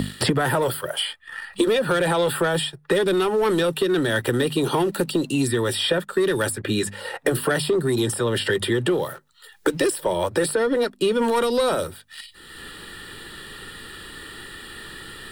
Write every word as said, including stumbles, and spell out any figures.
to you by HelloFresh. You may have heard of HelloFresh. They're the number one meal kit in America, making home cooking easier with chef-created recipes and fresh ingredients delivered straight to your door. But this fall, they're serving up even more to love.